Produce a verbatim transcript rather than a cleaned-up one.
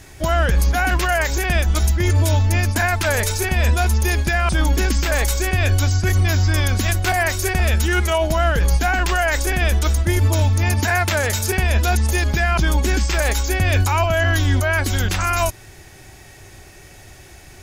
Word, direct, ten, the people in havoc, ten, let's get down to this section, the sickness is in fact, ten, you know where it's direct, ten, the people in havoc, ten, let's get down to this section, I'll air you bastards, I'll